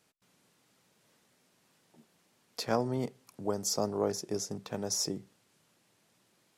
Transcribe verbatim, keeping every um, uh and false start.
Tell me when sunrise is in Tennessee